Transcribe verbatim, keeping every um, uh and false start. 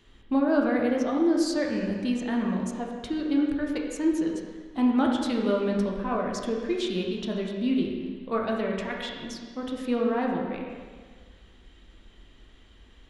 Moreover, it is almost certain that these animals have too imperfect senses and much too low mental powers to appreciate each other's beauty or other attractions, or to feel rivalry.